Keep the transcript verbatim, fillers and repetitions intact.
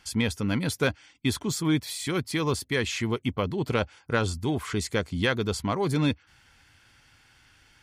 С места на место искусывает все тело спящего и под утро, раздувшись, как ягода смородины,